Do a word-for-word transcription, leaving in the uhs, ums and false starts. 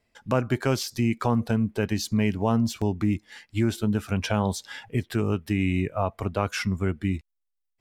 But because the content that is made once will be used on different channels, it uh, the uh, production will be